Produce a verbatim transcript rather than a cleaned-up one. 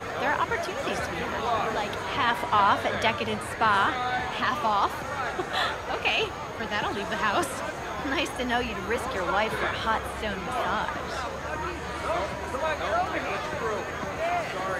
There are opportunities to be had, like half off at Decadent Spa. Half off? Okay, for that I'll leave the house. Nice to know you'd risk your wife for a hot stone massage. Come on, girl.